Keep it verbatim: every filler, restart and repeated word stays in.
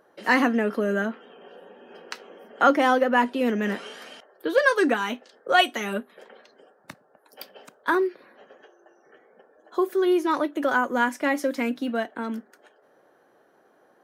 I have no clue, though. Okay, I'll get back to you in a minute. There's another guy right there. Um, hopefully he's not like the last guy, so tanky, but, um...